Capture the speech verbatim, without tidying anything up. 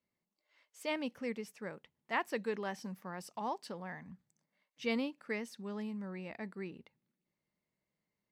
Sammy cleared his throat. That's a good lesson for us all to learn. Jenny, Chris, Willie, and Maria agreed.